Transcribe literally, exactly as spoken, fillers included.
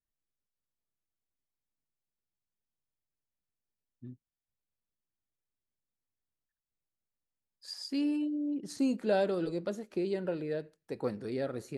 Sí, sí, claro. Lo que pasa es que ella en realidad, te cuento, ella recién